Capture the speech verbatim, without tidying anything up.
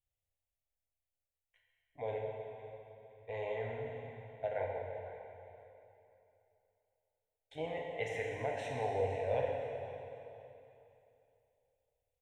Bueno, em, arranco. ¿Quién es el máximo goleador